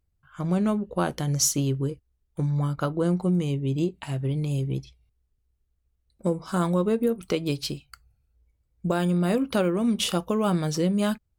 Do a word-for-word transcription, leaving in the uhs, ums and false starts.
hamwe n'obukwatanisiibwe omu mwaka gw'enkumi ibiri abiri n'ebiri. Obuhangwa bw'ebyobutegyeki bwa nyuma y'orutalo rw'omu kishaka orwamazire emyaka